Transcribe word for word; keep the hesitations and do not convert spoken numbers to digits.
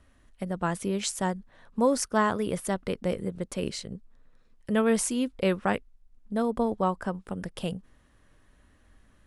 And the vizier's son most gladly accepted the invitation, and received a right noble welcome from the king.